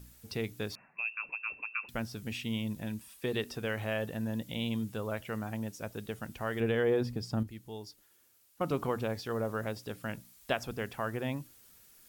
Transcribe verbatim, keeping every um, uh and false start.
take this expensive machine and fit it to their head and then aim the electromagnets at the different targeted areas, because some people's frontal cortex or whatever has different, that's what they're targeting.